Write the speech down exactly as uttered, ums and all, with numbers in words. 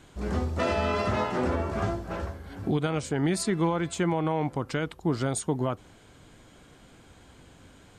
U današnjoj emisiji govorit ćemo o novom početku ženskog vaterpola.